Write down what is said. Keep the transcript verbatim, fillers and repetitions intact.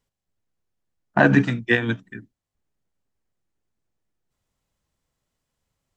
حد كان جامد كده.